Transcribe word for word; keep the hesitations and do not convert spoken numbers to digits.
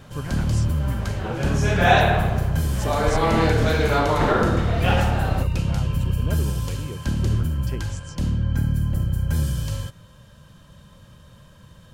Perhaps you might sit back. Sorry, I want to offend it. I want her. Yeah. Up the balance with another old lady of literary tastes.